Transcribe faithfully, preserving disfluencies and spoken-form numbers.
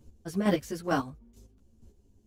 cosmetics as well.